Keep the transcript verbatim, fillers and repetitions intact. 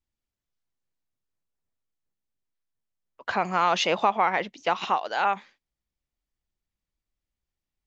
我看看啊，谁画画还是比较好的啊？